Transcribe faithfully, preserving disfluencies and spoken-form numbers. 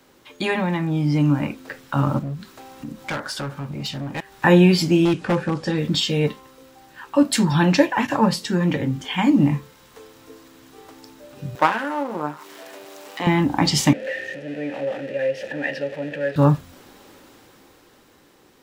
Even when I'm using like um, drugstore foundation, like, I use the Pro Filter in shade, oh, two hundred? I thought it was two hundred ten. Wow. And I just think, since I'm doing all on the eyes, I might as well contour as well.